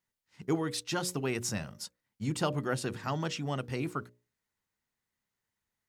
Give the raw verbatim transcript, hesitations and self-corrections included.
It works just the way it sounds. You tell Progressive how much you want to pay for...